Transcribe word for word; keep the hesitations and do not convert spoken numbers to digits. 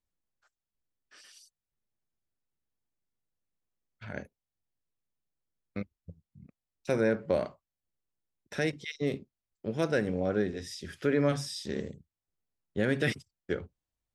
はい。うん。ただやっぱ、体型に、お肌にも悪いですし、太りますし、やめたいんですよ。